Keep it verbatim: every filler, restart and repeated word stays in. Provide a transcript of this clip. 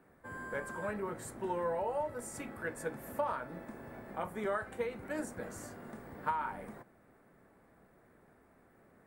that's going to explore all the secrets and fun of the arcade business. Hi.